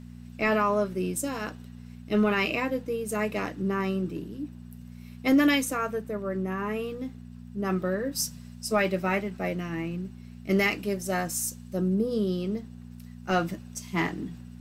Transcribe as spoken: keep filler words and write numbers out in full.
add all of these up, and when I added these I got ninety, and then I saw that there were nine numbers, so I divided by nine, and that gives us the mean of ten.